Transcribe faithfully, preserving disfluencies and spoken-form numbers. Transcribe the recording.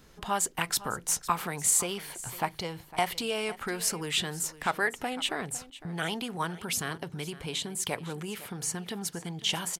Pause experts offering safe, effective, F D A-approved solutions covered by insurance. ninety-one percent of M I D I patients get relief from symptoms within just